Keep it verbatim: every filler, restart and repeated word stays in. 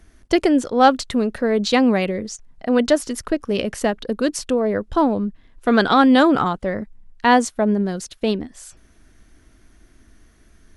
Dickens loved to encourage young writers, and would just as quickly accept a good story or poem from an unknown author as from the most famous.